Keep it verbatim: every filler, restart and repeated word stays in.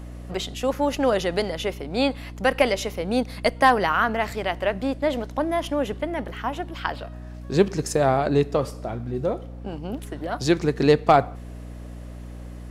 باش نشوفوا شنو جاب لنا شيف امين. تبارك الله شيف امين، الطاوله عامره خيرات ربي. تنجم تقول لنا شنو جبت لنا بالحاجه بالحاجه؟ جبت لك ساعه لي توست تاع البليدور. اها سي بيان. جبت لك لي بات